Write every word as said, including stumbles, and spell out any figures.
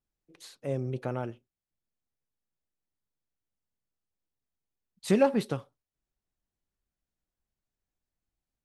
en mi canal. ¿Sí lo has visto?